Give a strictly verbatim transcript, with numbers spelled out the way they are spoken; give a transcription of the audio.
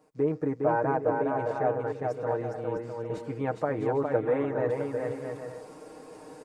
bem preparada, bem recheada na questão ali de, acho que vinha paiô também, né?